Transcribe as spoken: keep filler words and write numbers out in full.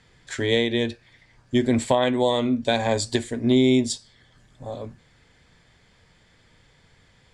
created. You can find one that has different needs. Uh,